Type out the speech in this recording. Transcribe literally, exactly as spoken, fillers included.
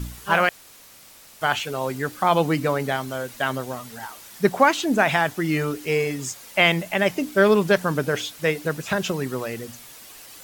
how do I professional? You're probably going down the down the wrong route. The questions I had for you is, and and I think they're a little different, but they're they, they're potentially related.